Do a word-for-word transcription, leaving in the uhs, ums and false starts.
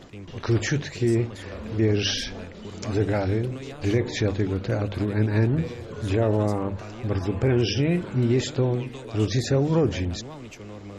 króciutki wiersz Zegary. Dyrekcja tego teatru N N działa bardzo prężnie i jest to rodzica urodzin.